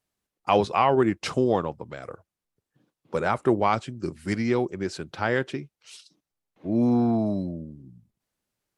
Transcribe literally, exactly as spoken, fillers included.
I was already torn on the matter. But after watching the video in its entirety, ooh,